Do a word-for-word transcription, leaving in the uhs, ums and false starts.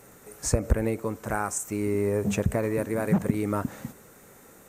sempre nei contrasti, cercare di arrivare prima.